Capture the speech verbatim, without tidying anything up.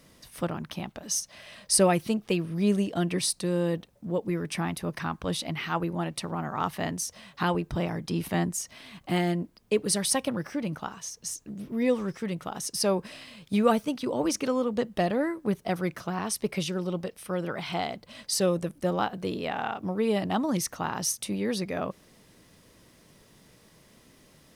foot on campus. So I think they really understood what we were trying to accomplish and how we wanted to run our offense, how we play our defense. And it was our second recruiting class, real recruiting class. So you, I think you always get a little bit better with every class because you're a little bit further ahead. So the the, the uh, Maria and Emily's class two years ago,